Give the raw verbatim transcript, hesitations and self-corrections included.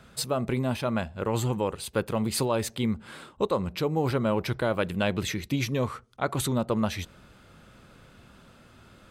vám prinášame rozhovor s Petrom Vysolajským o tom, čo môžeme očakávať v najbližších týždňoch, ako sú na tom naši